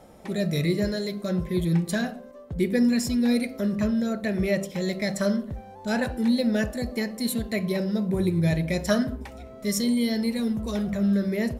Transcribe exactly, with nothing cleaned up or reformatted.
कुरा धेरैजनाले कन्फ्युज हुन्छ। दिपेन्द्र सिंह ऐरी अन्ठाउन्नवटा म्याच खेलेका छन् तर उनले मात्र तेत्तीसवटा गेममा बोलिङ गरेका छन्। त्यसैले यहाँनिर उनको अन्ठाउन्न म्याच